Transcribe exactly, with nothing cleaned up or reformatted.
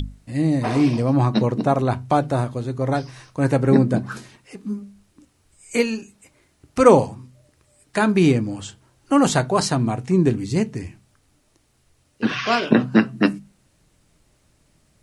Eh, ahí le vamos a cortar las patas a José Corral con esta pregunta. El PRO, Cambiemos, ¿no lo sacó a San Martín del billete?